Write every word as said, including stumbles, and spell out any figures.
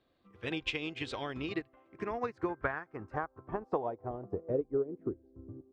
If any changes are needed, you can always go back and tap the pencil icon to edit your entries.